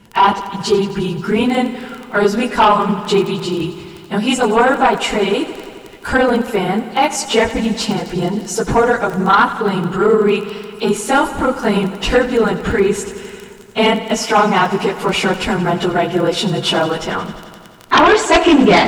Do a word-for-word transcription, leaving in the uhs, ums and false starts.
at J B Greenan, or as we call him, J B G. Now, he's a lawyer by trade, curling fan, ex-Jeopardy champion, supporter of Moth Lane Brewery, a self-proclaimed turbulent priest, and a strong advocate for short-term rental regulation in Charlottetown. Our second guest